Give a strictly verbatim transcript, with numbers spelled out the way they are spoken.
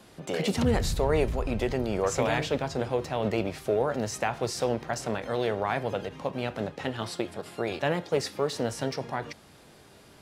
did. Could you tell me that story of what you did in New York So again? I actually got to the hotel a day before, and the staff was so impressed on my early arrival that they put me up in the penthouse suite for free. Then I placed first in the Central Park